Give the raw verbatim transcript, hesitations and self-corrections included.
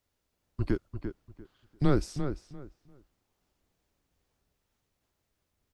Ok, ok, ok. Nice, nice, nice.